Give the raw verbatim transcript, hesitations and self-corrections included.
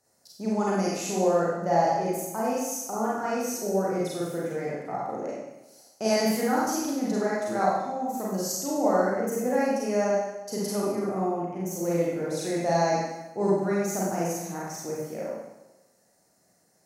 You want to make sure that it's ice on ice or it's refrigerated properly. And if you're not taking a direct route home from the store, it's a good idea to tote your own insulated grocery bag or bring some ice packs with you.